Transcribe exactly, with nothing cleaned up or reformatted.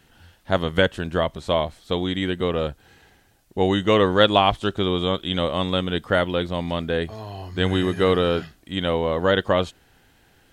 have a veteran drop us off. So we'd either go to, well, we'd go to Red Lobster because it was, you know, unlimited crab legs on Monday. Oh, then man. we would go to, you know, uh, right across